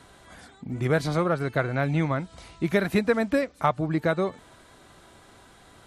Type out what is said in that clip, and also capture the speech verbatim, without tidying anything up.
diversas obras del cardenal Newman y que recientemente ha publicado